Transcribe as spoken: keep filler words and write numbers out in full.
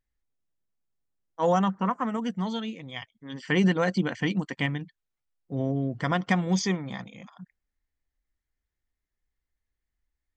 هو انا بصراحه من وجهه نظري ان يعني إن الفريق دلوقتي بقى فريق متكامل، وكمان كام موسم يعني.